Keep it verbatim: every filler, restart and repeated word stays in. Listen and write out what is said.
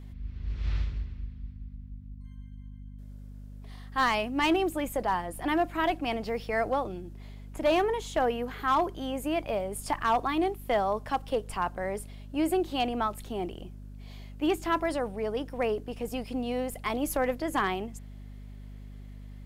Hi, my name's Lisa Dawes, and I'm a product manager here at Wilton. Today I'm going to show you how easy it is to outline and fill cupcake toppers using Candy Melts candy. These toppers are really great because you can use any sort of design.